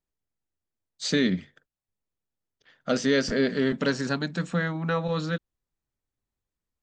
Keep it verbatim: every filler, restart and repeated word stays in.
Sí, así es. Eh, eh, precisamente fue una voz de